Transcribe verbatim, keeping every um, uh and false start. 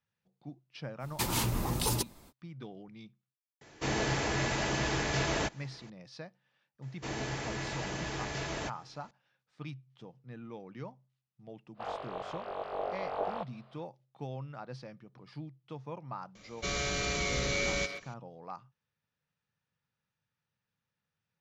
c'erano anche i Pidoni. Messinese è un tipo di calzone fatto a casa, fritto nell'olio, molto gustoso, e condito con, ad esempio, prosciutto, formaggio e scarola.